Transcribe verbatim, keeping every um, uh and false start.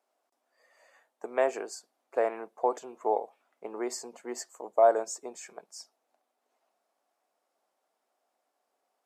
The measures play an important role in recent risk for violence instruments.